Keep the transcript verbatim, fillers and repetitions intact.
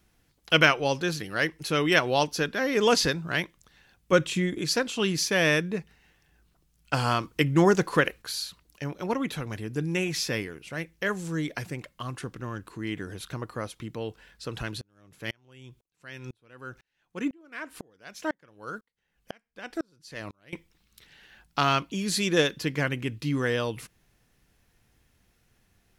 about Walt Disney, right? So yeah, Walt said, hey, listen, right? But you essentially said, um, ignore the critics. And, and what are we talking about here? The naysayers, right? Every, I think, entrepreneur and creator has come across people, sometimes in their own family, friends, whatever. What are you doing that for? That's not going to work. That that doesn't sound right. Um, easy to, to kind of get derailed